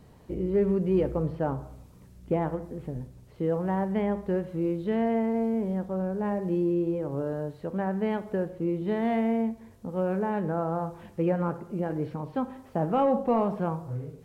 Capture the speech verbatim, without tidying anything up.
Je vais vous dire comme ça, car sur la verte fugère, la lyre, sur la verte fugère, la la. Il y en a, il y a des chansons, ça va ou pas ça? Oui.